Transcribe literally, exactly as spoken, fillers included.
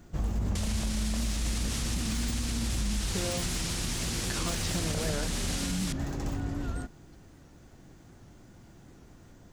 Content aware.